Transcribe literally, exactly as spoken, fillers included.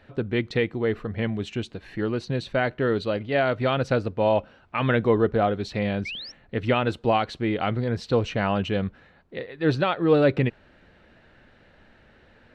The big takeaway from him was just the fearlessness factor. It was like, yeah, if Giannis has the ball, I'm going to go rip it out of his hands. If Giannis blocks me, I'm going to still challenge him. There's not really like an